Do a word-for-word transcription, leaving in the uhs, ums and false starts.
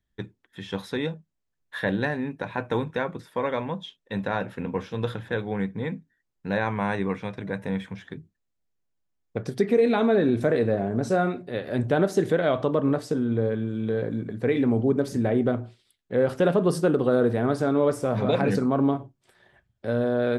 في الشخصيه، خلاها ان انت حتى وانت قاعد بتتفرج على الماتش انت عارف ان برشلونه دخل فيها جون اتنين. لا يا عم عادي، برشلونه ترجع تاني مش مشكله. طب تفتكر ايه اللي عمل الفرق ده؟ يعني مثلا آه، انت نفس الفرقه، يعتبر نفس ال- ال- الفريق اللي موجود، نفس اللعيبه، آه، اختلافات بسيطه اللي اتغيرت، يعني مثلا هو بس حارس مدرب. المرمى. آه،